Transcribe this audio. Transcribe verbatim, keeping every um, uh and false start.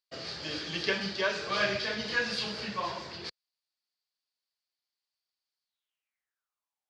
Les, les kamikazes, ouais, les kamikazes ils sont flippants.